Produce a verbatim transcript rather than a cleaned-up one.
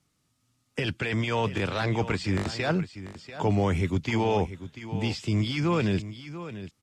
el premio de rango presidencial como ejecutivo distinguido en el